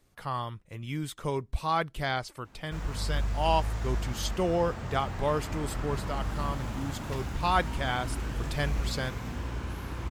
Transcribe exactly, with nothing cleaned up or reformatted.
com and use code podcast for ten percent off. Go to store dot barstool sports dot com and use code podcast for ten percent